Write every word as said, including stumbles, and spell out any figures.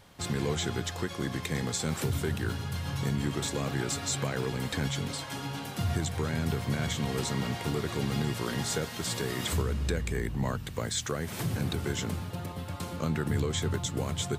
Milosevic quickly became a central figure in Yugoslavia's spiraling tensions. His brand of nationalism and political maneuvering set the stage for a decade marked by strife and division. Under Milosevic's watch, the